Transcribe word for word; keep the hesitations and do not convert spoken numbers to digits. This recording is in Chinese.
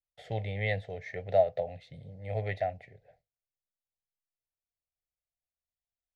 书里面所学不到的东西，你会不会这样觉得？